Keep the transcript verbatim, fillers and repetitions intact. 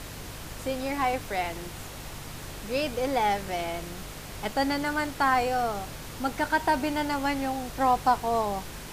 Senior high friends, grade eleven, eto na naman tayo. Magkakatabi na naman yung tropa ko.